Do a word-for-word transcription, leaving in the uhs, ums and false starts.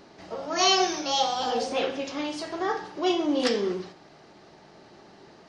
Winging. Can you say it with your tiny circle mouth? Winging.